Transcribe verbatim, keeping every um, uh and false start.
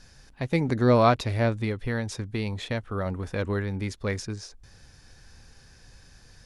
I think the girl ought to have the appearance of being chaperoned with Edward in these places.